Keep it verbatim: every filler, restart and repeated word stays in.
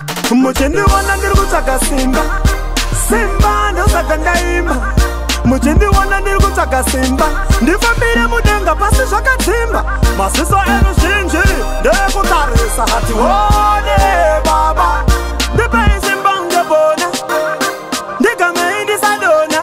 Muchendi wana ndiri kutsvaga simba, simba ndosaka ndaimba. Muchendi wana ndiri kutsvaga simba, ndifambire mudenga pasi zvakatimba. Maziso eruzhinji ndekutarisa hati wone baba, ndipei simba ngebona, ndigamei ndisadona.